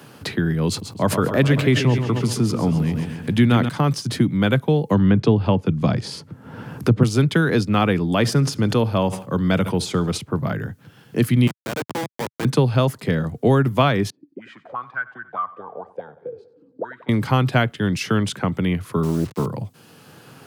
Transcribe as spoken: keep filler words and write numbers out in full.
materials are for educational purposes only and do not constitute medical or mental health advice. The presenter is not a licensed mental health or medical service provider. If you need medical or mental health care or advice, you should contact your doctor or therapist, or you can contact your insurance company for a referral.